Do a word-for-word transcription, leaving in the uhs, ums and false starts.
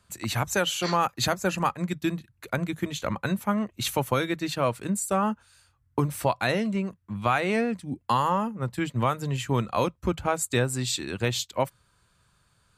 Ich hab's ja schon mal, ich hab's ja schon mal angedünnt, angekündigt am Anfang. Ich verfolge dich ja auf Insta und vor allen Dingen, weil du A, natürlich einen wahnsinnig hohen Output hast, der sich recht oft